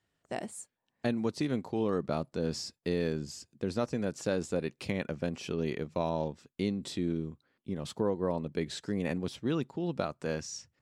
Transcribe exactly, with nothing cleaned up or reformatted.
this. And what's even cooler about this is there's nothing that says that it can't eventually evolve into, you know, Squirrel Girl on the big screen. And what's really cool about this